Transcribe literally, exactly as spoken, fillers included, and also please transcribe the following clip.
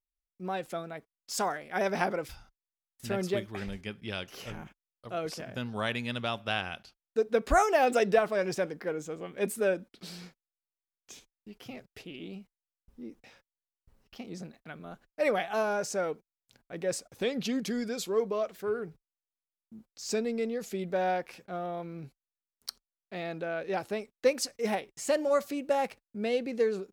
my phone. I sorry, I have a habit of throwing. Next gen- week we're gonna get yeah. yeah. A, a, okay. Them writing in about that. The the pronouns, I definitely understand the criticism. It's the you can't pee. You, you can't use an enema. Anyway, uh, so I guess thank you to this robot for sending in your feedback. Um, and uh, yeah, thank thanks. Hey, send more feedback. Maybe there's